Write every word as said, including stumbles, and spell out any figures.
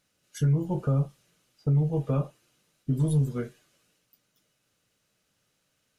Je n'ouvre pas, ça n'ouvre pas, et vous ouvrez.